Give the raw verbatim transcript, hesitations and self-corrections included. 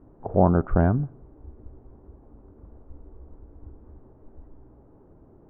corner trim,